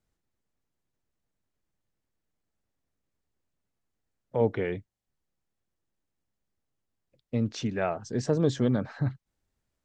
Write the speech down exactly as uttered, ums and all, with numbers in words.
Ok, enchiladas. Esas me suenan.